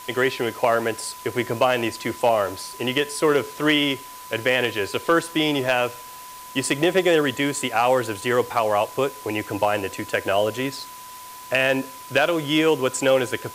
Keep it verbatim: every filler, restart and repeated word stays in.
integration requirements if we combine these two farms. And you get sort of three advantages. The first being you have, you significantly reduce the hours of zero power output when you combine the two technologies. And that'll yield what's known as the